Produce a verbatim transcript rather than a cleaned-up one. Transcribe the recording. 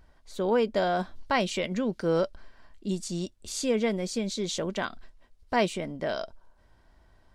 所谓的败选入阁，以及卸任的县市首长败选的